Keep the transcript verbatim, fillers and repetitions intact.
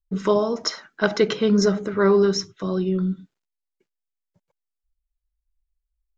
Vault of the Kings of Thoros Vol.